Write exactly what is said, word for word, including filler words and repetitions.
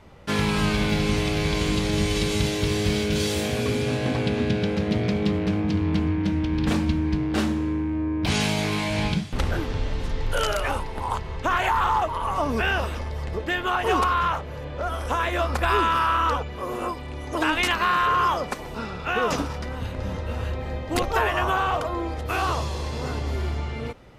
Demonyo ka! Hayop ka! Tangina ka! Putay na mo!